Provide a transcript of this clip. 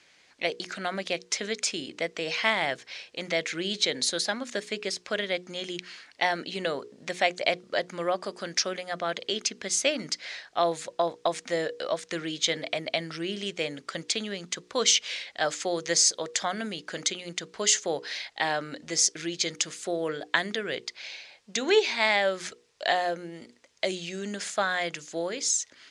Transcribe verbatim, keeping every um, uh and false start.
uh, economic activity that they have in that region. So some of the figures put it at nearly, um, you know, the fact that at, at Morocco controlling about eighty percent of, of, of the of the region, and, and really then continuing to push uh, for this autonomy, continuing to push for um, this region to fall under it. Do we have um, a unified voice